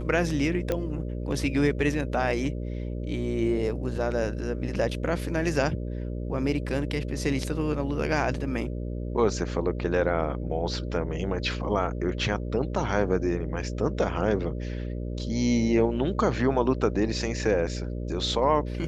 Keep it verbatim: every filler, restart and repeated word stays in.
brasileiro, então conseguiu representar aí e usar das habilidades para finalizar o americano, que é especialista do, na luta agarrada também. Pô, você falou que ele era monstro também, mas te falar, eu tinha tanta raiva dele, mas tanta raiva, que eu nunca vi uma luta dele sem ser essa. Eu só